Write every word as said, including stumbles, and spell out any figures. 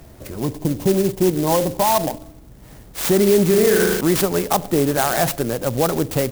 which continues to ignore the problem. City engineers recently updated our estimate of what it would take